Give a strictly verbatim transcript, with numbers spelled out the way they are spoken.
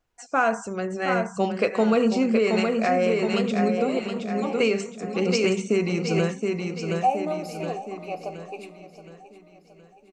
fácil, mas né, Fácil, como, mas que, como a né, gente como, vê, como a né? gente É vê, né? realmente É muito realmente muito contexto que a gente tem inserido, né? inserido, né? É, não sei, porque eu também vejo